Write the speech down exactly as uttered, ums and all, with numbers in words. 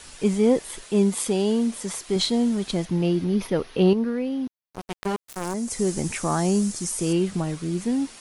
is this insane suspicion which has made me so angry by my friends who have been trying to save my reason?